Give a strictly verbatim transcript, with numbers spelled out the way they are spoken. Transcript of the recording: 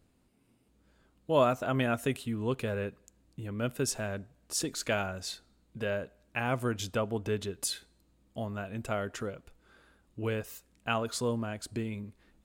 Well, I, th- I mean, I think you look at it, you know, Memphis had six guys that averaged double digits on that entire trip, with Alex Lomax being